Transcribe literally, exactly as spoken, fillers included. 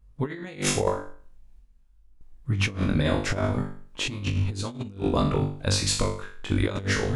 What are you waiting for? Rejoined the male traveler, changing his own little bundle as he spoke to the other shoulder.